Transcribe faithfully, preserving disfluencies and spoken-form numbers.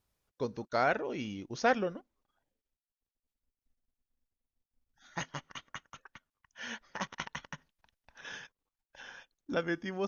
con tu carro y usarlo, ¿no? La metimos